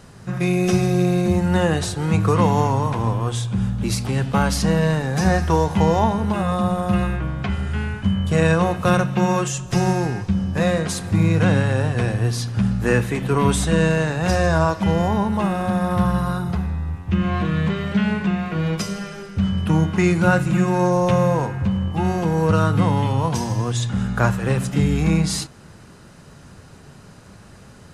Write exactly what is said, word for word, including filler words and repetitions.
Είναι μικρός, σκέπασε το χώμα και ο καρπός που έσπηρες δε φυτρώσε ακόμα. Του πηγαδιού ουρανός καθρέφτης